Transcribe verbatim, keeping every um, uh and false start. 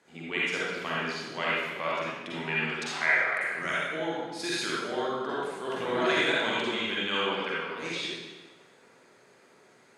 he wakes up to find his wife about to do him in with a tire iron. Right. Or sister, or girlfriend, or like that one don't even know what their relationship